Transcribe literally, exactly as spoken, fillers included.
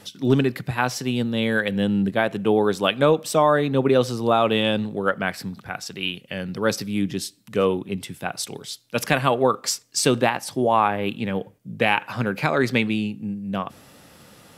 limited capacity in there, and then the guy at the door is like, nope, sorry, nobody else is allowed in. We're at maximum capacity, and the rest of you just go into fat stores. That's kind of how it works. So that's why, you know, that one hundred calories maybe not